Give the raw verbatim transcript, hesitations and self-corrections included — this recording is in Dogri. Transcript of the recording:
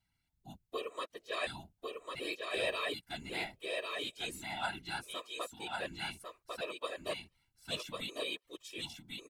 ऊपर मत जाए, ऊपर मत जाए, गहराई कने, गहराई की हर जा संपत्ति कने, संपत्ति बंदे, कुछ भी नहीं पूछे, कुछ भी